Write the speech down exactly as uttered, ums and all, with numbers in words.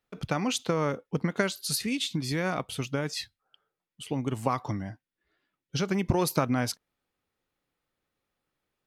Потому что, вот мне кажется, Switch нельзя обсуждать, условно говоря, в вакууме. Потому что это не просто одна из